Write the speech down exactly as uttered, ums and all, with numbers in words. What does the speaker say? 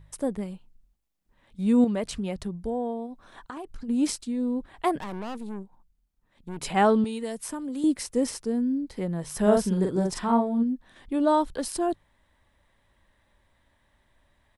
yesterday. You met me at a ball, I pleased you, and I love you. You tell me that some leagues distant, in a certain little town, you loved a certain